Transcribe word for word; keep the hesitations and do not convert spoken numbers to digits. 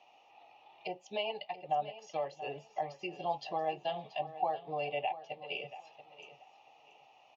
Its main economic sources are seasonal tourism and port-related activities.